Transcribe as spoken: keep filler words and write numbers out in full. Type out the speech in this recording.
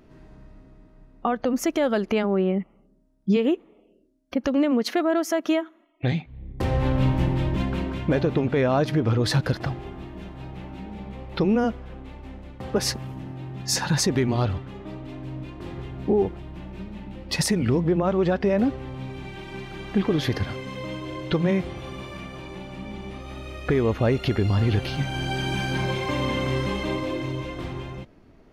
और तुमसे क्या गलतियां हुई हैं? यही कि तुमने मुझ पे भरोसा किया? नहीं, मैं तो तुम पे आज भी भरोसा करता हूं। तुम ना बस जरा से बीमार हो, वो जैसे लोग बीमार हो जाते हैं ना, बिल्कुल उसी तरह तुम्हें बेवफाई की बीमारी लगी है।